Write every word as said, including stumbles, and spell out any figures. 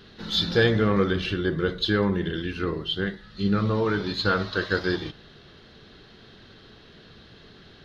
Si tengono le celebrazioni religiose in onore di Santa Caterina.